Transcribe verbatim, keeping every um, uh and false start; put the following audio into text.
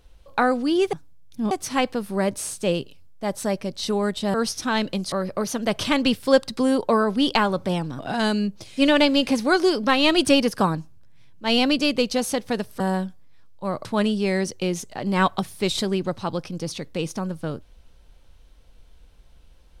Are we the, the type of red state that's like a Georgia first time in, or, or something that can be flipped blue, or are we Alabama? Um, you know what I mean? Because we're lo- Miami-Dade is gone. Miami-Dade, they just said for the uh, or twenty years is now officially Republican district based on the vote.